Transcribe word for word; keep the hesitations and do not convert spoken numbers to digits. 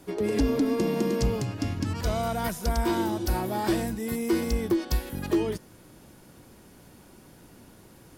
Piorou, coração tava rendido.